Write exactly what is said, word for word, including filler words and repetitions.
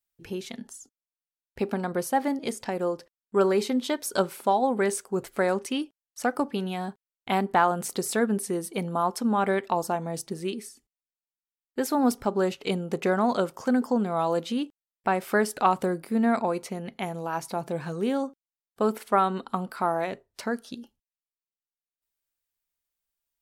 patients. Paper number seven is titled Relationships of Fall Risk with Frailty, Sarcopenia, and Balance Disturbances in Mild to Moderate Alzheimer's Disease. This one was published in the Journal of Clinical Neurology by first author Gunnar Oytun and last author Halil, both from Ankara, Turkey.